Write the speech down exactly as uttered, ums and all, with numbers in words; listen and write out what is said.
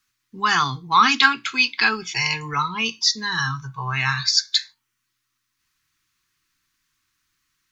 "Well, why don't we go there right now?" the boy asked.